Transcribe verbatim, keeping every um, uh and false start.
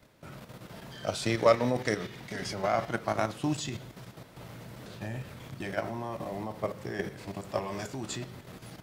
Así igual uno que, que se va a preparar sushi, ¿eh? Llega uno a una parte, un restaurante de sushi,